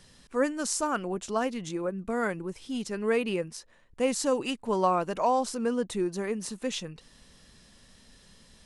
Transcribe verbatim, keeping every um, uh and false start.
For in the sun which lighted you and burned with heat and radiance, they so equal are that all similitudes are insufficient.